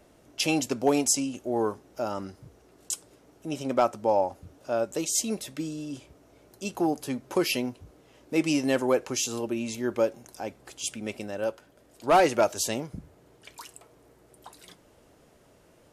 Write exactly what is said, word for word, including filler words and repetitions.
change the buoyancy or um, anything about the ball. Uh, they seem to be equal to pushing. Maybe the Never Wet pushes a little bit easier, but I could just be making that up. Rye is about the same.